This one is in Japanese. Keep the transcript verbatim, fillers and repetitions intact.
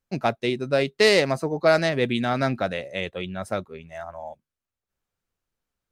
買っていただいて、まあ、そこからね、ウェビナーなんかで、えっと、インナーサークルにね、あの、